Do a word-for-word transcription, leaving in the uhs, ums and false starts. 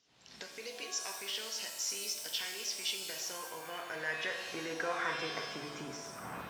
The Philippines officials had seized a Chinese fishing vessel over alleged illegal hunting activities.